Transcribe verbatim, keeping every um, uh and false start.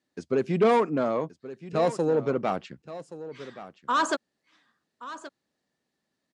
But if you don't know, but if you tell us a little know, bit about you. Tell us a little bit about you. Awesome. Awesome.